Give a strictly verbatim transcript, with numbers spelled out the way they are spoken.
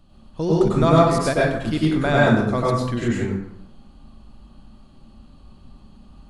Hull could not expect to keep command of the Constitution.